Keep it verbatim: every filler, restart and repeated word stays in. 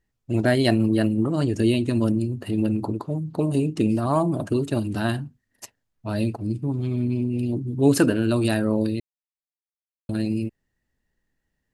Người ta dành dành rất là nhiều thời gian cho mình thì mình cũng có cống hiến chừng đó mọi thứ cho người ta. Vậy cũng ừm, muốn xác định lâu dài rồi. Rồi